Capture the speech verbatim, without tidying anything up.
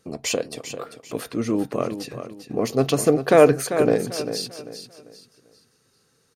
Na przeciąg, powtórzył uparcie. Można czasem kark skręcić.